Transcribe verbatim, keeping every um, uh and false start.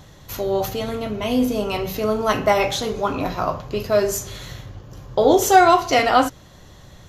for feeling amazing and feeling like they actually want your help. Because all so often, us